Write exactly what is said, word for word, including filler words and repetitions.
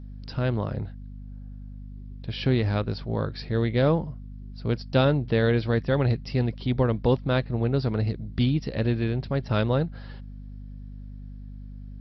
timeline to show you how this works. Here we go. So it's done. There it is right there. I'm going to hit T on the keyboard on both Mac and Windows. I'm going to hit B to edit it into my timeline.